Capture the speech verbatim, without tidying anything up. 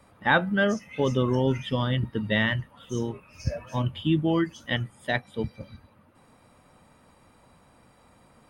Abner Hodorov joined the band on keyboards and saxophone.